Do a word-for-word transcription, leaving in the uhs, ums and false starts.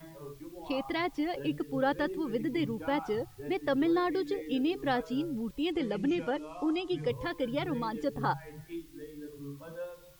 खेतरै च इक पुरातत्वविद दे रूपै च, में तमिलनाडु च इ'नें प्राचीन मूर्तियें दे लब्भने पर उ'नें गी कट्ठा करियै रोमांचत हा।